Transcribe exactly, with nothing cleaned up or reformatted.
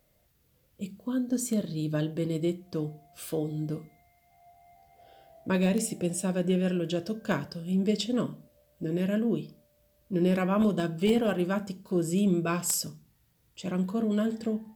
E quando si arriva al benedetto fondo? Magari si pensava di averlo già toccato, e invece no, non era lui. Non eravamo davvero arrivati così in basso. C'era ancora un altro